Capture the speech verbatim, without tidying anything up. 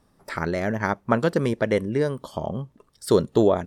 ฐานแล้วนะครับมันก็จะมีประเด็นเรื่องของส่วนตัว